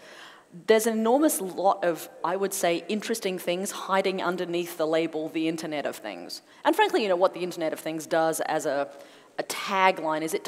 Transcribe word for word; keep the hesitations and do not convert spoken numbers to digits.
There's an enormous lot of, I would say, interesting things hiding underneath the label, the Internet of Things. And frankly, you know, what the Internet of Things does as a, a tagline is it